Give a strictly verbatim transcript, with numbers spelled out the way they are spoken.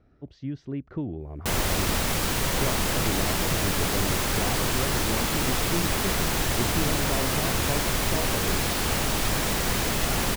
helps you sleep cool on hot days.